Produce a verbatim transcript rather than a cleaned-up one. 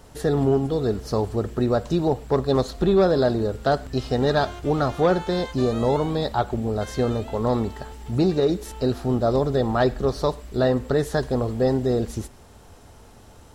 Es el mundo del software privativo, porque nos priva de la libertad y genera una fuerte y enorme acumulación económica. Bill Gates, el fundador de Microsoft, la empresa que nos vende el sistema